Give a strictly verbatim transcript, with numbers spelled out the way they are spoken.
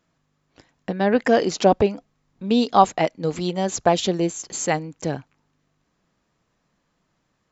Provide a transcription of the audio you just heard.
America is dropping me off at Novena Specialist Centre